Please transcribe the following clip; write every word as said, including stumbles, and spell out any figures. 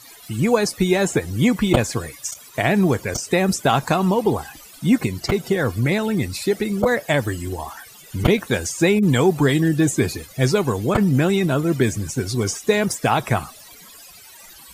U S P S and U P S rates. And with the Stamps dot com mobile app, you can take care of mailing and shipping wherever you are. Make the same no-brainer decision as over one million other businesses with Stamps dot com.